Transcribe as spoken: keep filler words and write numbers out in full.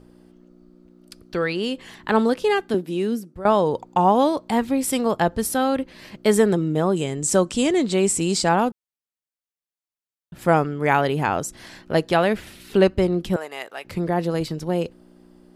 three, and I'm looking at the views, bro. All every single episode is in the millions. So Kian and J C, shout out from Reality House. Like, y'all are flipping killing it. Like, congratulations. Wait,